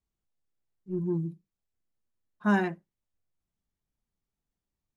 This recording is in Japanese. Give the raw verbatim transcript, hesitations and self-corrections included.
うんうん。はい。